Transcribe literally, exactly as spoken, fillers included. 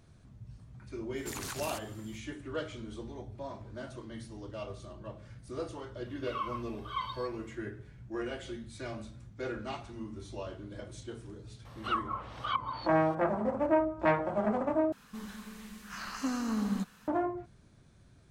to the weight of the slide. And when you shift direction, there's a little bump, and that's what makes the legato sound rough. So that's why I do that one little parlor trick where it actually sounds better not to move the slide than to have a stiff wrist. And here we go.